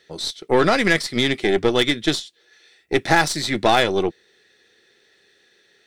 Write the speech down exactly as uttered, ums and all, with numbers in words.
almost, or not even excommunicated, but like it just, it passes you by a little.